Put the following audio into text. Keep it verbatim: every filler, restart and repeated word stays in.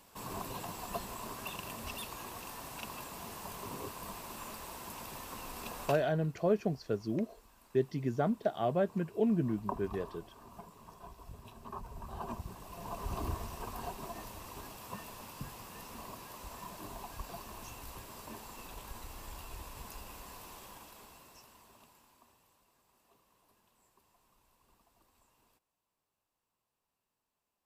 Bei einem Täuschungsversuch wird die gesamte Arbeit mit ungenügend bewertet.